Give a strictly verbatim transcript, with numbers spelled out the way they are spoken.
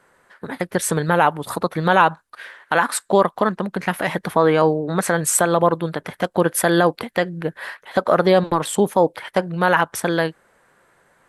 محتاج ترسم الملعب وتخطط الملعب. على عكس الكوره، الكوره انت ممكن تلعب في اي حته فاضيه. ومثلا السله برضو انت بتحتاج كره سله، وبتحتاج بتحتاج ارضيه مرصوفه، وبتحتاج ملعب سله